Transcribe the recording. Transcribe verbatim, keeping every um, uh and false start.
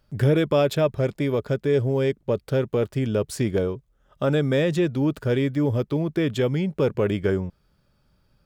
ઘરે પાછા ફરતી વખતે હું એક પથ્થર પરથી લપસી ગયો અને મેં જે દૂધ ખરીદ્યું હતું તે જમીન પર પડી ગયું.